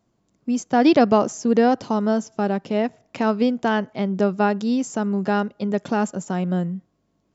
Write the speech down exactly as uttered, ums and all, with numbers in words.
we studied about Sudhir Thomas Vadaketh Kelvin Tan and Devagi Sanmugam in the class assignment